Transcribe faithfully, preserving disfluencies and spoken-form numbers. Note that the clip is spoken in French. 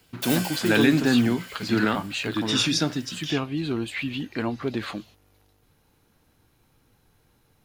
La laine d'agneau, de lin, de tissu synthétique supervise le suivi et l'emploi des fonds.